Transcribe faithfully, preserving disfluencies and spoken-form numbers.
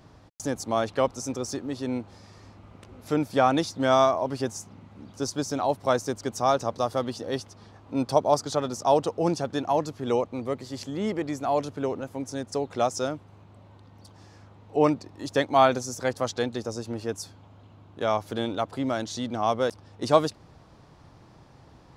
Jetzt mal. Ich glaube, das interessiert mich in fünf Jahren nicht mehr, ob ich jetzt das bisschen Aufpreis jetzt gezahlt habe. Dafür habe ich echt ein top ausgestattetes Auto und ich habe den Autopiloten. Wirklich, ich liebe diesen Autopiloten, der funktioniert so klasse. Und ich denke mal, das ist recht verständlich, dass ich mich jetzt ja, für den La Prima entschieden habe. Ich hoffe, ich